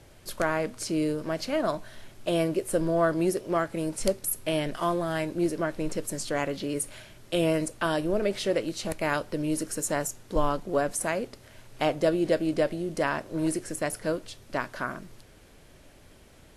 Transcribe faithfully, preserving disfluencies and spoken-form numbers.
subscribe to my channel and get some more music marketing tips and online music marketing tips and strategies. And uh, you want to make sure that you check out the Music Success blog website at w w w dot music success coach dot com.